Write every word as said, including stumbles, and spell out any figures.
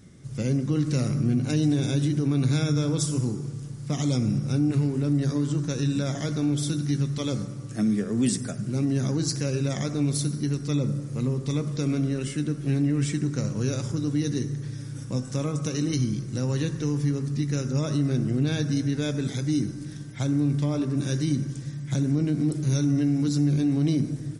فإن قلت من أين أجد من هذا وصفه فاعلم أنه لم يعوزك إلا عدم الصدق في الطلب لم يعوزك لم يعوزك إلى عدم الصدق في الطلب. فلو طلبت من يرشدك من يرشدك ويأخذ بيدك واضطررت إليه لوجدته في وقتك غائما ينادي بباب الحبيب: هل من طالب أديب، هل من هل من مزمع منيب.